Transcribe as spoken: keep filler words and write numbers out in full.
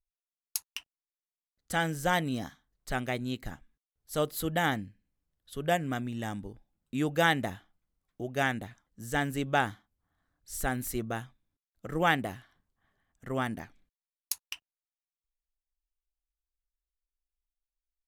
Tanzania, Tanganyika. South Sudan, Sudan Mamilambo. Uganda, Uganda. Zanzibar, Zanzibar. Rwanda, Rwanda.